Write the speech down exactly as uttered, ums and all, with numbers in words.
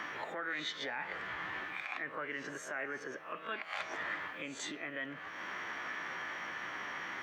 quarter inch jack and plug it into the side where it says output, into, and then